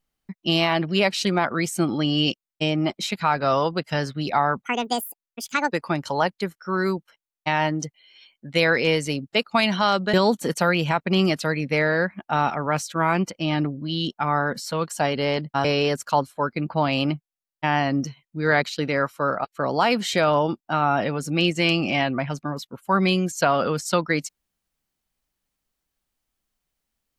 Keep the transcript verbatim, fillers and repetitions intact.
And we actually met recently in Chicago because we are part of this Chicago Bitcoin Collective group. And there is a Bitcoin hub built. It's already happening. It's already there, uh, a restaurant. And we are so excited. Uh, it's called Fork and Coin. And we were actually there for, for a live show. Uh, it was amazing. And my husband was performing. So it was so great to